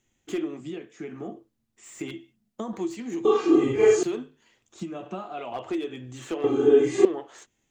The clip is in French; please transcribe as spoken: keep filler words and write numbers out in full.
laquelle on vit actuellement, c'est impossible. Je crois qu'il y a personne qui n'a pas... Alors après, il y a des différentes éditions, hein,